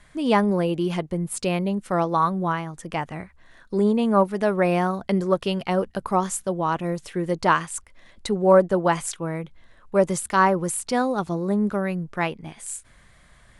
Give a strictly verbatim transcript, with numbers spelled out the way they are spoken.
The young lady had been standing for a long while together, leaning over the rail and looking out across the water through the dusk toward the westward, where the sky was still of a lingering brightness.